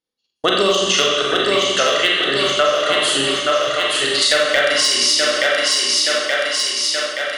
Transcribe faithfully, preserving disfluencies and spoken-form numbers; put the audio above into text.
Мы должны четко выделить конкретный результат к концу шестьдесят пятой сессии.